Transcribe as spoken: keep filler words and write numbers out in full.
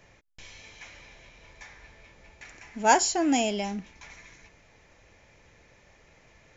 ваша неля